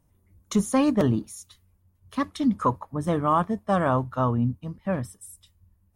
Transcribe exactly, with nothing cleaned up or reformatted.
To say the least, Captain Cook was a rather thorough-going empiricist.